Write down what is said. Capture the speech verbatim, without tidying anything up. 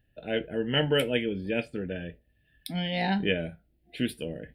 I, I remember it like it was yesterday. Oh, yeah? Yeah. True story.